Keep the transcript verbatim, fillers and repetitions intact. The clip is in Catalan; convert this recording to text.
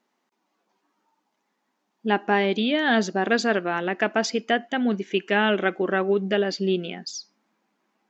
La paeria es va reservar la capacitat de modificar el recorregut de les línies.